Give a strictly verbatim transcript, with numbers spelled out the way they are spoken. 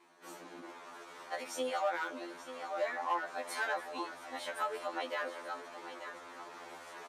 As you see all around me, there are a ton of weeds. I should probably help my dad with them.